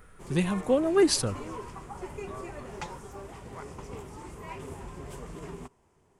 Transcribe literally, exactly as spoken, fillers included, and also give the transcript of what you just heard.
They have gone away, sir.